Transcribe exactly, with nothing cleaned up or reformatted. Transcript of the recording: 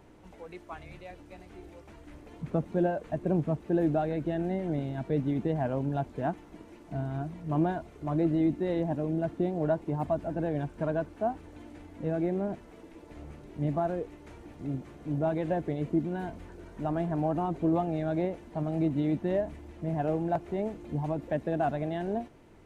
පොඩි පණිවිඩයක් ගැන කිව්වොත් උසස් පෙළ ඇත්තටම උසස් පෙළ විභාගය කියන්නේ මේ අපේ ජීවිතේ හැරවුම් ලක්ෂයක්. මම මගේ ජීවිතයේ ඒ හැරවුම් ලක්ෂයෙන් ගොඩක් යහපත් අතර වෙනස් කරගත්තා. ඒ වගේම මේ පාර විභාගයට පෙනී සිටින ළමයි හැමෝටම පුළුවන් ඒ වගේ තමන්ගේ ජීවිතය මේ හැරවුම් ලක්ෂයෙන් යහපත් පැත්තකට අරගෙන යන්න.